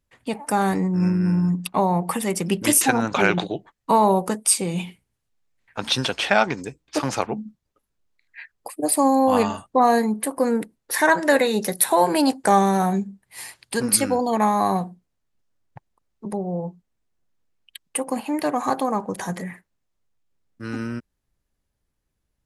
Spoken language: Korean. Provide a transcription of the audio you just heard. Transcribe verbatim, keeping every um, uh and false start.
음, 약간, 어, 그래서 이제 밑에 밑에는 사람들, 갈구고? 어, 그치. 난 진짜 최악인데? 상사로? 그래서 아, 약간 조금 사람들이 이제 처음이니까 음, 눈치 음. 보느라 뭐 조금 힘들어 하더라고, 다들. 음.